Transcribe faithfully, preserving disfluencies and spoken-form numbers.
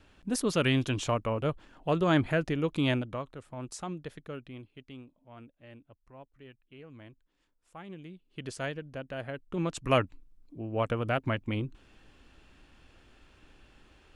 This was arranged in short order. Although I am healthy looking and the doctor found some difficulty in hitting on an appropriate ailment, finally he decided that I had too much blood, whatever that might mean.